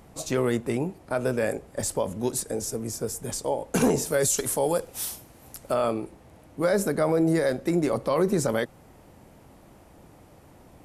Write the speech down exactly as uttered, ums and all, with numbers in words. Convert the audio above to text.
Generating other than export of goods and services. That's all. It's very straightforward. Um, whereas the government here, I think the authorities are very